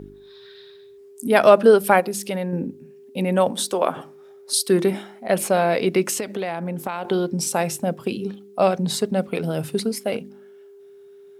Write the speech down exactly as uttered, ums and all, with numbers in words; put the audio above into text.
Jeg oplevede faktisk en, en enorm stor støtte. Altså et eksempel er, at min far døde den sekstende april, og den syttende april havde jeg fødselsdag.